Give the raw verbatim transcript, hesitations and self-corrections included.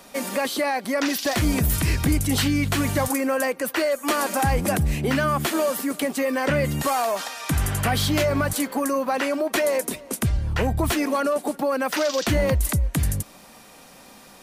It's got shag, yeah, Mister East. Beating shit with a winner like a stepmother. I got enough flows, you can generate power. Kashie machikulu bali mupepe. Ukufirwa no kupona fwebo tete.